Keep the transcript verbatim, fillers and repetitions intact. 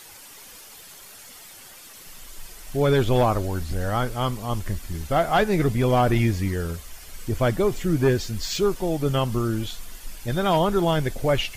Boy, there's a lot of words there. I, I'm, I'm confused. I, I think it'll be a lot easier if I go through this and circle the numbers, and then I'll underline the question